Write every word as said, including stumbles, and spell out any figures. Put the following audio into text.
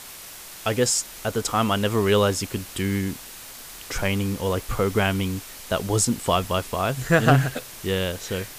I guess at the time I never realized you could do training or like programming that wasn't five by five, you know? Yeah, so